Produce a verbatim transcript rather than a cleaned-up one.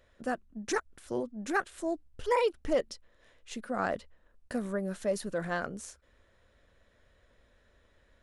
"That dreadful, dreadful plague pit!" she cried, covering her face with her hands.